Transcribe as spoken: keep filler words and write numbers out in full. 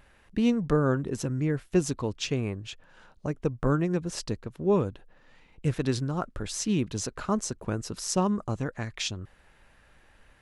Being burned is a mere physical change, like the burning of a stick of wood, if it is not perceived as a consequence of some other action.